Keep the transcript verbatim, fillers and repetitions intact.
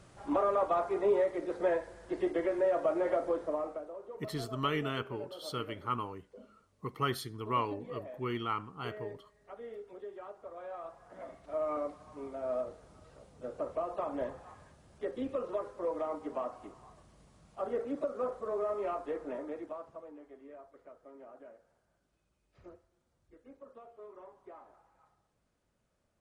मरना बाकी नहीं है कि जिसमें किसी बिगड़ने या बनने का कोई सवाल पैदा हो. It is the main airport serving Hanoi, replacing the role of Gui Lam Airport. अभी मुझे याद करवाया सरफराज साहब ने कि पीपल्स वर्क प्रोग्राम की बात की. अब ये पीपल्स वर्क प्रोग्राम ही आप देख लें, मेरी बात समझने के लिए आपको शायद समझ में आ जाए. ये पीपल्स वर्क प्रोग्राम क्या है?